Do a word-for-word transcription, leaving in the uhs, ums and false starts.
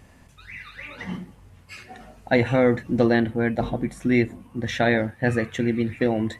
I heard The Land Where the Hobbits Live, The Shire has actually been filmed.